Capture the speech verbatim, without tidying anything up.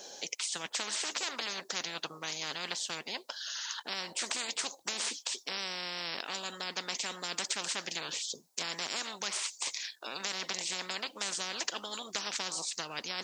etkisi var. Çalışırken bile ürperiyordum ben, yani öyle söyleyeyim. Çünkü çok değişik alanlarda, mekanlarda çalışabiliyorsun. Yani en basit verebileceğim örnek mezarlık, ama onun daha fazlası da var. Yani